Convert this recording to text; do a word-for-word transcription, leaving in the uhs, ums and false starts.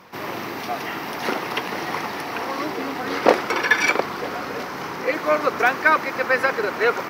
Ele gordo, tranca, o que que pensa que te trepa?